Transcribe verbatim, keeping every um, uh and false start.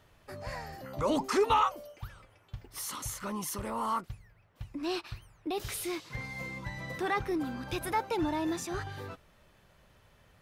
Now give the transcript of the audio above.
ろくまん。さすがにそれは。ねえレックス、トラ君にも手伝ってもらいましょう。